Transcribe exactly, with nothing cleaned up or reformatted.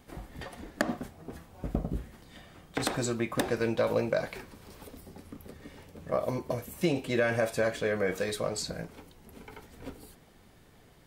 just because it'll be quicker than doubling back. Right, I think you don't have to actually remove these ones, so